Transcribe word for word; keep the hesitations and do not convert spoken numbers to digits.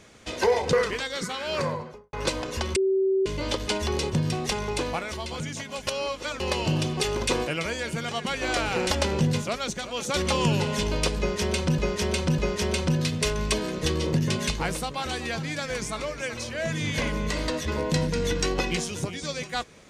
Mira qué sabor. Para el famosísimo Fuego Calvo. En los Reyes de la Papaya. Zonas Camposalco. A esta para Yadira de Salón El Cherry. Y su sonido de cap.